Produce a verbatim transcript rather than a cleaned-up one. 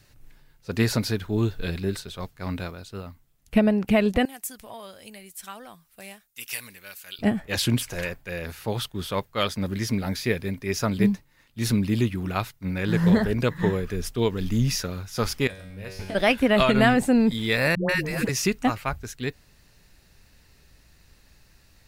Så det er sådan set hovedledelsesopgaven der, hvor jeg sidder. Kan man kalde den her tid på året en af de travlere for jer? Det kan man i hvert fald. Ja. Jeg synes da, at uh, forskudsopgørelsen, når vi ligesom lancerer den, det er sådan lidt mm. ligesom lille juleaften. Alle går og venter på et uh, stort release, og så sker der en masse. Er det rigtigt? Er det nærmest sådan... Ja, det er det sidder ja. faktisk lidt.